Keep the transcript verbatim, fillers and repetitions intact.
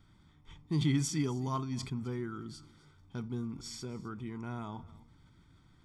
You can see a lot of these conveyors have been severed here now.